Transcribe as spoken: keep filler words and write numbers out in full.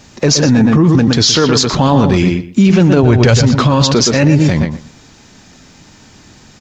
as an improvement to service quality, even though it doesn't cost us anything.